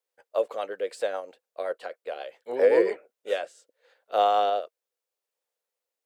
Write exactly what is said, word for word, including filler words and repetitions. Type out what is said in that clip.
of Contradict Sound, our tech guy. Hey. Yes. Uh,